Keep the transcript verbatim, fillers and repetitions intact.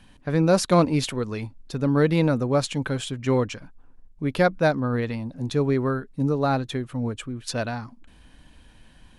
Having thus gone eastwardly to the meridian of the western coast of Georgia, we kept that meridian until we were in the latitude from which we set out.